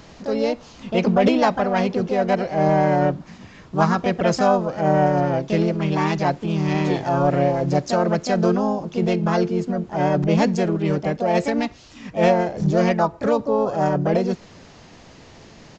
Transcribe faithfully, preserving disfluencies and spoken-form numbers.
तो ये एक बड़ी लापरवाही, क्योंकि अगर वहाँ पे प्रसव के लिए महिलाएं जाती हैं और जच्चा और बच्चा दोनों की देखभाल की इसमें बेहद जरूरी होता है। तो ऐसे में जो है डॉक्टरों को बड़े जो